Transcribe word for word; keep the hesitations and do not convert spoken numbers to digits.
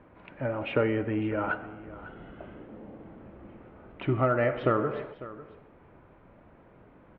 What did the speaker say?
And I'll show you the uh, two hundred amp service.